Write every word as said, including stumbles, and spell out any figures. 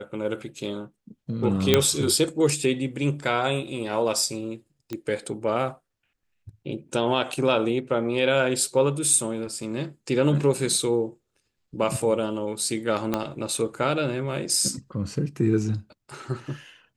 quando eu era pequeno. Porque eu, eu Nossa. sempre gostei de brincar em, em aula assim, de perturbar. Então aquilo ali para mim era a escola dos sonhos, assim, né? Tirando um professor baforando o cigarro na, na sua cara, né? Mas Com certeza.